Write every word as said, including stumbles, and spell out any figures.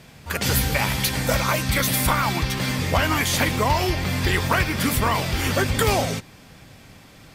Look at this net that I just found. When I say go, be ready to throw. And go!